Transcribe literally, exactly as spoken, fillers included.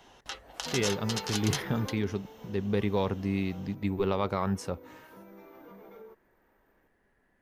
Sì, anche lì, anche io ho dei bei ricordi di, di quella vacanza.